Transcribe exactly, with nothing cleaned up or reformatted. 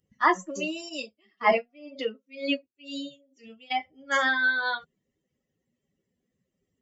Ask me. I've been to Philippines, to Vietnam.